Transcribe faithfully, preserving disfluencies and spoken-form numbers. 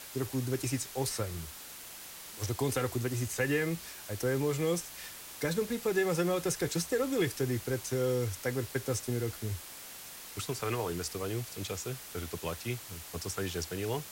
v roku dvetisícosem. Možno konca roku dvetisícsedem, aj to je možnosť. V každom prípade ma zaujímavá otázka, čo ste robili vtedy pred uh, takmer pätnástimi rokmi? Už som sa venoval investovaniu v tom čase, takže to platí. Na to sa nič nezmenilo.